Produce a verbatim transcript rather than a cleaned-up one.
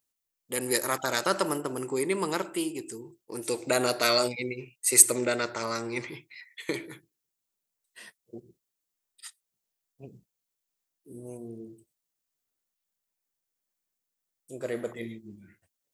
Dan rata-rata teman-temanku ini mengerti gitu untuk dana talang ini, sistem dana talang ini. Hmm. Ngeribetin juga.